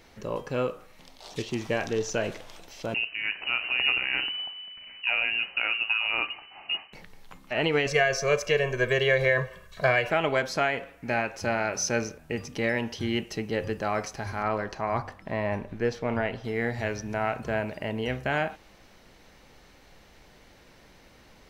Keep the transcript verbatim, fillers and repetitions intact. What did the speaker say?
adult coat. So she's got this like fun. Anyways, guys, so let's get into the video here. Uh, I found a website that uh, says it's guaranteed to get the dogs to howl or talk, and this one right here has not done any of that.